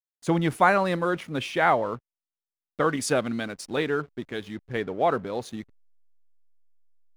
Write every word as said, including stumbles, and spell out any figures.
So when you finally emerge from the shower, thirty-seven minutes later, because you pay the water bill, so you